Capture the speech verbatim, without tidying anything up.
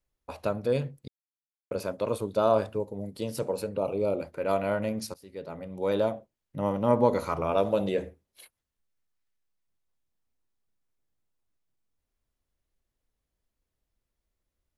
bastante. Presentó resultados, estuvo como un quince por ciento arriba de lo esperado en earnings, así que también vuela. No, me- no me puedo quejar, la verdad, un buen día.